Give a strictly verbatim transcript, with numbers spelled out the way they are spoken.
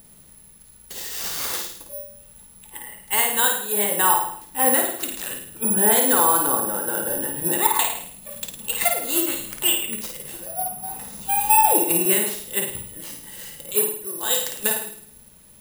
Eh no, yeah, no. Eh no, eh, no, no, no, no, no, no. Yes, it like